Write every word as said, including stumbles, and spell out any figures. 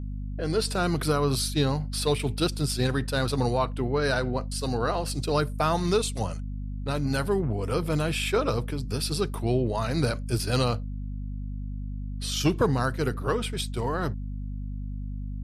And this time, because I was, you know, social distancing, every time someone walked away, I went somewhere else until I found this one. And I never would have, and I should have, because this is a cool wine that is in a supermarket, a grocery store,